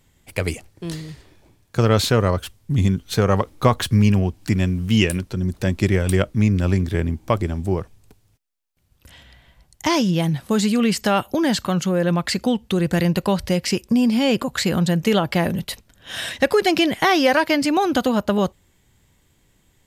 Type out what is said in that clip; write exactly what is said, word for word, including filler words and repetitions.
ehkä vie. Mm. Katsotaan seuraavaksi, mihin seuraava kaksiminuuttinen vie. Nyt on nimittäin kirjailija Minna Lindgrenin Pakinan vuoro. Äijän voisi julistaa Unescon suojelemaksi kulttuuriperintökohteeksi, niin heikoksi on sen tila käynyt. Ja kuitenkin äijä rakensi monta tuhatta vuotta